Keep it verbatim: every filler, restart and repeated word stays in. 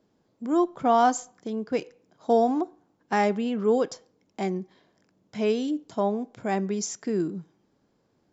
Blue Cross Thong Kheng Home Irving Road and Pei Tong Primary School